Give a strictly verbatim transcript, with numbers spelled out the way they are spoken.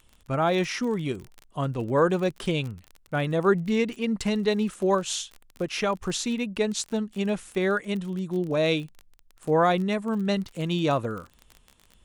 But I assure you, on the word of a king, I never did intend any force, but shall proceed against them in a fair and legal way, for I never meant any other.